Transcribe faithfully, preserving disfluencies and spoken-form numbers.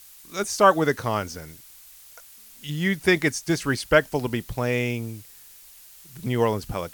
let's start with the cons then. You think it's disrespectful to be playing the New Orleans Pelicans?